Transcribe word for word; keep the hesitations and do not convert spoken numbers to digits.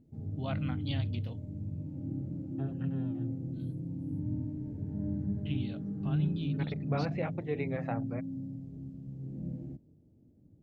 warnanya gitu. Mm-hmm. Iya, paling gitu. Menarik banget sih, aku jadi nggak sabar.